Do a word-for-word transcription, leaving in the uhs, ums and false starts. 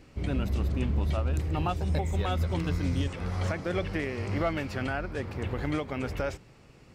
de nuestros tiempos, ¿sabes? Nomás un poco más condescendiente. Exacto, es lo que te iba a mencionar, de que, por ejemplo, cuando estás